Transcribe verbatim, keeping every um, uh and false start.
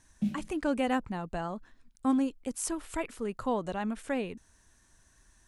I think I'll get up now, Belle, only it's so frightfully cold that I'm afraid.